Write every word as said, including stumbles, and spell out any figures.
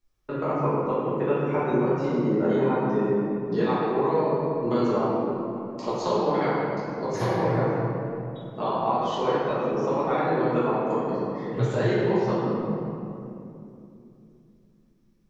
بعرف ابطل وكده، فلحد دلوقتي اي حد يلعب كوره بنزل على طول. اتصور كمان، اتصور كمان. اه اقعد شويه بتاعت الاصابه تعالج وانزل على الترابيزه. بس اي بص